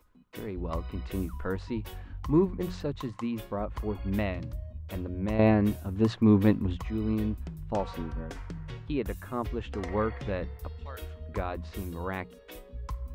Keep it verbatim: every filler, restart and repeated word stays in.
Very well, continued Percy. Movements such as these brought forth men, and the man of this movement was Julian Falsenberg. He had accomplished a work that, apart from God, seemed miraculous.